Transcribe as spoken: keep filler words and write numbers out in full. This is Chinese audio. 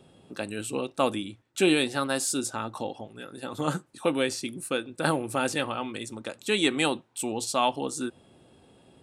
感觉说到底就有点像在试擦口红那样，想说会不会兴奋，但我们发现好像没什么感觉，就也没有灼烧或是